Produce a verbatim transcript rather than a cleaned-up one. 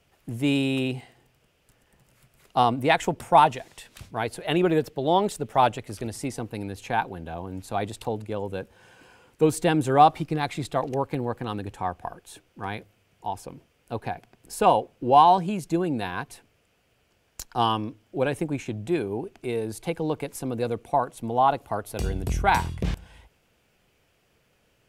the, um, the actual project, right? So anybody that belongs to the project is going to see something in this chat window. And so I just told Gil that those stems are up. He can actually start working, working on the guitar parts, right? Awesome. Okay. So while he's doing that, um, what I think we should do is take a look at some of the other parts, melodic parts that are in the track.